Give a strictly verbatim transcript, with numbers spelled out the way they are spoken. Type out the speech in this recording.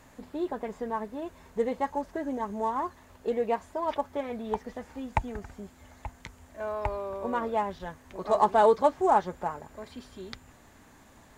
Cette fille, quand elle se mariait, devait faire construire une armoire et le garçon apportait un lit. Est-ce que ça se fait ici aussi? euh... Au mariage? Autre... Enfin, autrefois, je parle. Oh, si, si.